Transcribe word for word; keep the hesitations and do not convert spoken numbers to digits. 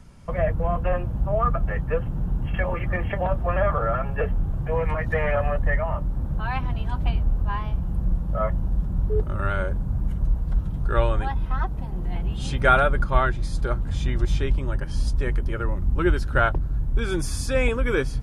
Okay, well then don't worry about it. Just show, you can show up whenever. I'm just doing my thing and I'm going to take off. All right, honey. Okay, bye. All right. All right. Girl, and what the, happened, Eddie? She got out of the car and she stuck. She was shaking like a stick at the other one. Look at this crap. This is insane. Look at this.